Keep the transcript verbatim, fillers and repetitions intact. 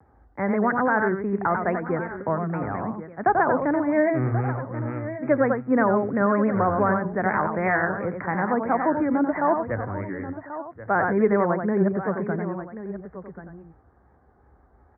and they weren't allowed to receive outside gifts or mail. I thought that was kind of weird. Mm-hmm. Because, like, you know, knowing loved ones that are out there is kind of, like, helpful to your mental health. Definitely agree. But maybe they were like, no, you have to focus on you.